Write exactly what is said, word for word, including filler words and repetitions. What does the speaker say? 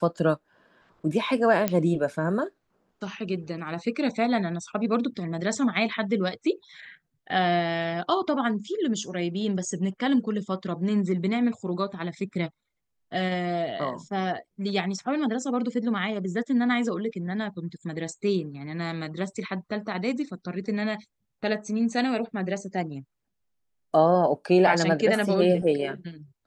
فترة. ودي حاجة بقى غريبة، فاهمة؟ صح جدا على فكرة، فعلا انا اصحابي برضو بتوع المدرسة معايا لحد دلوقتي. اه آه، طبعا في اللي مش قريبين، بس بنتكلم كل فترة، بننزل بنعمل خروجات على فكرة. آه اه. ف يعني صحاب المدرسة برضو فضلوا معايا، بالذات ان انا عايزة اقول لك ان انا كنت في مدرستين. يعني انا مدرستي لحد ثالثة اعدادي، فاضطريت ان انا ثلاث سنين ثانوي واروح مدرسة تانية. اه اوكي، لا انا فعشان كده انا مدرستي بقول هي لك. هي.